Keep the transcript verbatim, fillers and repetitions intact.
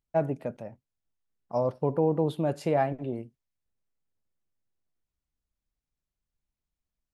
क्या दिक्कत है? और फोटो वोटो उसमें अच्छी आएंगी।